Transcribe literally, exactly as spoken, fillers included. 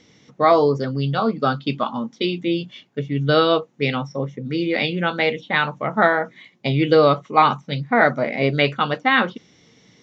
grows, and we know you're going to keep her on T V because you love being on social media, and you done made a channel for her, and you love flaunting her, but it may come a time she